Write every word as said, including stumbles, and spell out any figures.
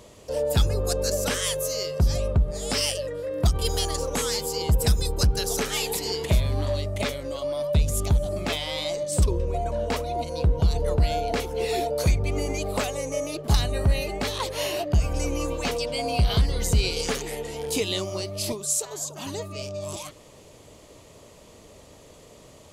Tell me what the science is. Hey, hey, fucking menace alliances. Tell me what the science is. Paranoid, paranoid, my face got a mask. Two in the morning and he wandering, creeping and he crawling and he pondering, ugly and he wicked and he honors it, killing with true souls, all of it.